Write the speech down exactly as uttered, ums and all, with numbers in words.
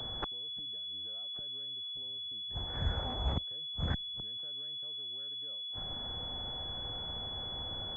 slow her feet down. Use that outside rein to slow her feet. Okay? Your inside rein tells her where to go.